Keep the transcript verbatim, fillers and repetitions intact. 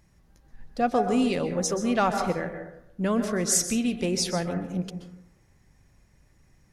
Davalillo was a leadoff hitter, known for his speedy base running and